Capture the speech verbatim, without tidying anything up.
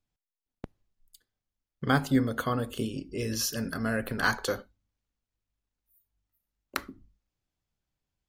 Matthew McConaughey is an American actor.